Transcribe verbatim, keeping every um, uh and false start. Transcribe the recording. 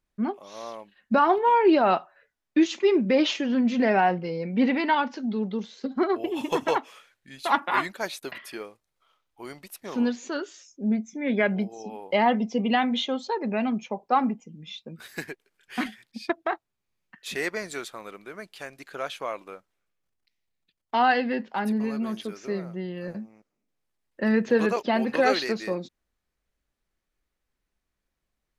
Aa, Ben var ya üç bin beş yüzüncü leveldeyim. Biri beni artık durdursun. oho. Hiç, oyun kaçta bitiyor? Oyun bitmiyor mu? Sınırsız bitmiyor. Ya bit Oo. eğer bitebilen bir şey olsaydı ben onu çoktan bitirmiştim. Ş- Şeye benziyor sanırım değil mi? Candy Crush vardı. Aa evet, Bir tık ona annelerin o çok benziyor değil mi? sevdiği. Hmm. Evet Onda da evet, kendi onda da Crush da öyleydi. son.